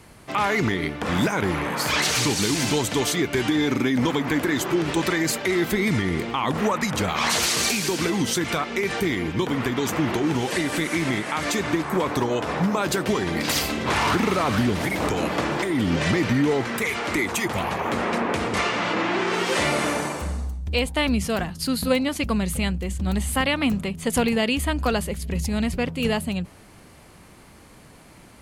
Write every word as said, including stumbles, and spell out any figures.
A M Lares, W doscientos veintisiete D R noventa y tres punto tres F M Aguadilla y W Z E T noventa y dos punto uno F M H D cuatro Mayagüez. Radio Grito, el medio que te lleva. Esta emisora, sus dueños y comerciantes no necesariamente se solidarizan con las expresiones vertidas en el